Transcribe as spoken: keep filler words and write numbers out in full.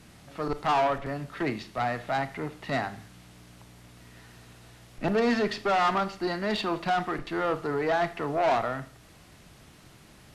for the power to increase by a factor of ten. In these experiments, the initial temperature of the reactor water